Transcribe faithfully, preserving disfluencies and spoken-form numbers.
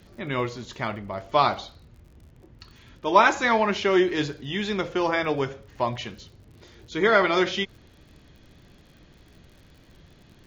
And notice it's counting by fives. The last thing I want to show you is using the fill handle with functions. So here I have another sheet.